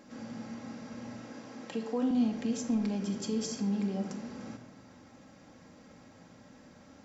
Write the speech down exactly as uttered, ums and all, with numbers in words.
прикольные песни для детей семи лет